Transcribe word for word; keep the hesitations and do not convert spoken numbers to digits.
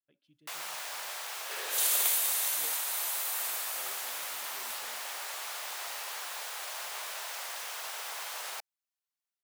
like you did last time. Yeah.